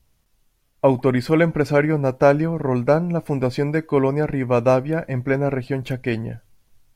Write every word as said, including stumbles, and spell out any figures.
Autorizó el empresario Natalio Roldán la fundación de Colonia Rivadavia en plena región chaqueña.